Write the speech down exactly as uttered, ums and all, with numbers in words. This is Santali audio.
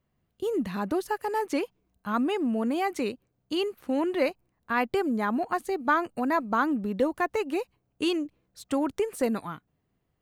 ᱤᱧ ᱫᱷᱟᱫᱚᱥ ᱟᱠᱟᱱᱟ ᱡᱮ ᱟᱢᱮᱢ ᱢᱚᱱᱮᱭᱟ ᱡᱮ ᱤᱧ ᱯᱷᱳᱱ ᱨᱮ ᱟᱭᱴᱮᱢ ᱧᱟᱢᱚᱜᱼᱟ ᱥᱮ ᱵᱟᱝ ᱚᱱᱟ ᱵᱟᱝ ᱵᱤᱰᱟᱹᱣ ᱠᱟᱛᱮᱫ ᱜᱮ ᱤᱧ ᱥᱴᱳᱨ ᱛᱮᱧ ᱥᱮᱱᱚᱜᱼᱟ ᱾